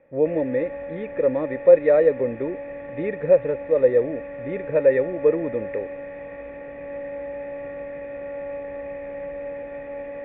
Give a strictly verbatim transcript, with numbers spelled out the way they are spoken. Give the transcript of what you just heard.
ಒಮ್ಮೊಮ್ಮೆ ಈ ಕ್ರಮ ವಿಪರ್ಯಾಯಗೊಂಡು ದೀರ್ಘ ಹ್ರಸ್ವಲಯವೂ ದೀರ್ಘಲಯವೂ ಬರುವುದುಂಟು.